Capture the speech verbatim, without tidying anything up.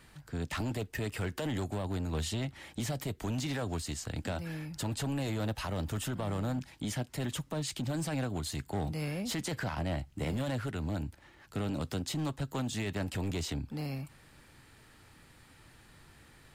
그 당대표의 결단을 요구하고 있는 것이 이 사태의 본질이라고 볼 수 있어요. 그러니까 네. 정청래 의원의 발언, 돌출 발언은 이 사태를 촉발시킨 현상이라고 볼 수 있고 네. 실제 그 안에 내면의 흐름은 그런 어떤 친노 패권주의에 대한 경계심. 네.